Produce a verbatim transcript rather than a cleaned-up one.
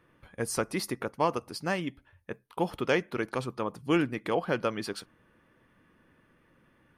et statistikat vaadates näib, et kohtutäiturid kasutavad võlgnike ohjeldamiseks